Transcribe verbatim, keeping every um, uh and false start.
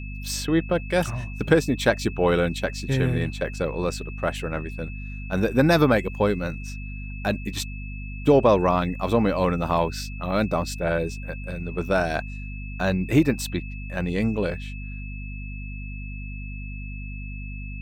sweep, I guess. Oh. The person who checks your boiler and checks your yeah. chimney and checks out all that sort of pressure and everything. And they, they never make appointments. And it just, doorbell rang. I was on my own in the house. I went downstairs and they were there. And he didn't speak any English.